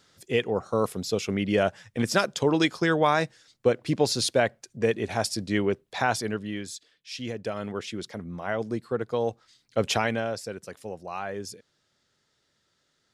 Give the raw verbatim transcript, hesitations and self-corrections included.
it or her from social media. And it's not totally clear why, but people suspect that it has to do with past interviews she had done where she was kind of mildly critical of China, said it's like full of lies.